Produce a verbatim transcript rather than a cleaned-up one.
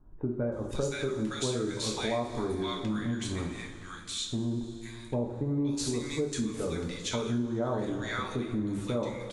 that oppressor and slave are cooperators in ignorance, and, while seeming to afflict each other, are in reality afflicting themselves.